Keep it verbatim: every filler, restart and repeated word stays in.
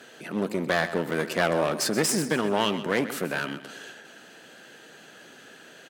I'm looking back over the catalog. So this has been a long break for them.